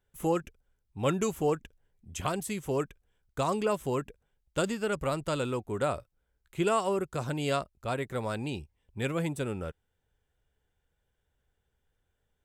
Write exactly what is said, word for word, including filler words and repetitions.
Fort, Mandu fort, Jhansi fort, Kangla fort తదితర ప్రాంతాలలో కూడా ఖిలా ఔర్ కహనియా కార్యక్రమాన్ని నిర్వహించనున్నారు.